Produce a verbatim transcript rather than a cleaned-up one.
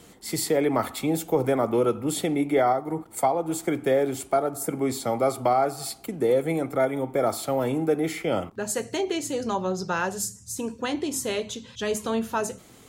Ciciele Martins, coordenadora do CEMIG Agro, fala dos critérios para a distribuição das bases que devem entrar em operação ainda neste ano. Das setenta e seis novas bases, cinquenta e sete já estão em fase